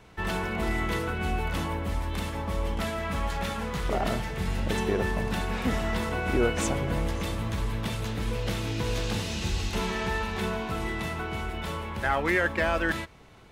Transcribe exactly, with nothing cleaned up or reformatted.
Wow, that's beautiful. You look so nice. Now we are gathered